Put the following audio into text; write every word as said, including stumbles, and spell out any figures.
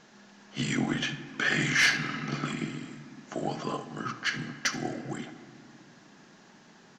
He waited patiently for the merchant to awake.